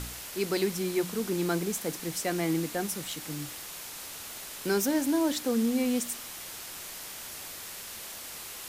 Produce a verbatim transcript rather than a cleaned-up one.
ибо люди ее круга не могли стать профессиональными танцовщиками. Но Зоя знала, что у нее есть